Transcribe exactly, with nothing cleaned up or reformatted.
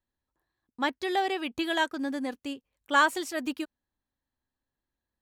മറ്റുള്ളവരെ വിഡ്ഢികളാക്കുന്നത് നിർത്തി ക്ലാസ്സിൽ ശ്രദ്ധിക്കൂ.